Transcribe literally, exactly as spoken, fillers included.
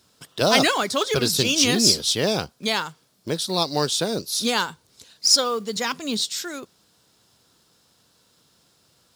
Up. I know. I told you but it was it's genius. Ingenious, yeah. Yeah. Makes a lot more sense. Yeah. So the Japanese troop